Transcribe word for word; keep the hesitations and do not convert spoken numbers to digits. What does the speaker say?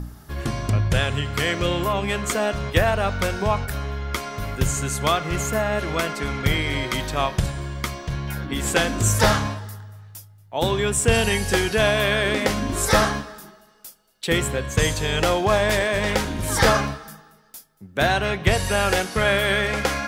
But then he came along and said, "Get up and walk." This is what he said when to me he talked. He said, "Stop all your sinning today. Stop, chase that Satan away. Stop, better get down and pray.